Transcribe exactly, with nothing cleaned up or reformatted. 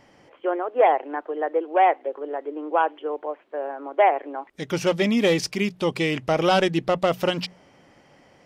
odierna, quella del web, quella del linguaggio postmoderno. Ecco, su Avvenire è scritto che il parlare di Papa Francesco